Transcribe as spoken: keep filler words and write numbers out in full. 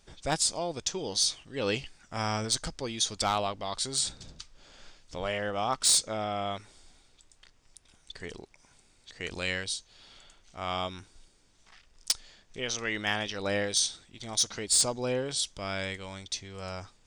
that's all the tools, really. Uh, there's a couple of useful dialog boxes. The layer box, uh, create create layers. Um, here's where you manage your layers. You can also create sub layers by going to uh,